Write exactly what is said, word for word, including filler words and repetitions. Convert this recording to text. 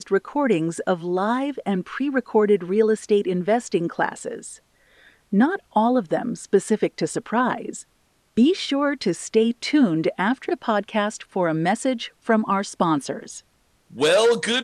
recordings of live and pre-recorded real estate investing classes. Not all of them specific to Surprise. Be sure to stay tuned after the podcast for a message from our sponsors. Well, good